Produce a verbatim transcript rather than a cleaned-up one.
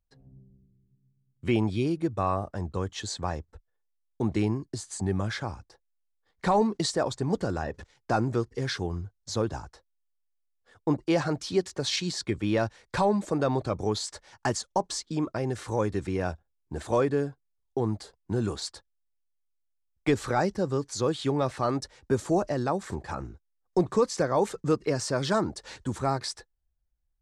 Wen je gebar ein deutsches Weib, um den ist's nimmer schad. Kaum ist er aus dem Mutterleib, dann wird er schon Soldat. Und er hantiert das Schießgewehr kaum von der Mutterbrust, als ob's ihm eine Freude wär, ne Freude und ne Lust. Gefreiter wird solch junger Fant, bevor er laufen kann. Und kurz darauf wird er Sergeant. Du fragst,